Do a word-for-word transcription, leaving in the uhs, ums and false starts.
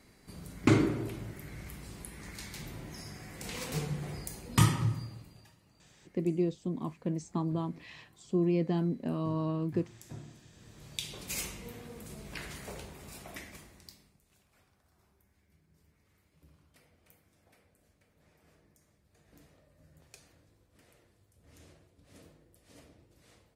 Biliyorsun Afganistan'dan, Suriye'den e, göç